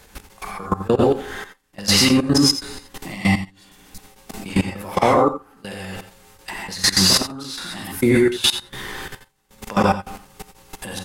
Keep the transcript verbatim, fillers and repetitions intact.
are built as humans, and we have a heart that has concerns and fears, but as